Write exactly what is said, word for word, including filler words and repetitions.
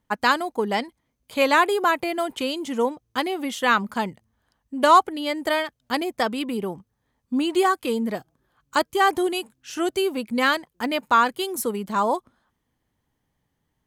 વાતાનુકૂલન, ખેલાડી માટેનો change room અને વિશ્રામ ખંડ, ડોપ નિયંત્રણ અને તબીબી રૂમ, મીડિયા કેન્દ્ર, અત્યાધુનિક શ્રુતિવિજ્ઞાન અને પાર્કિંગ સુવિધાઓ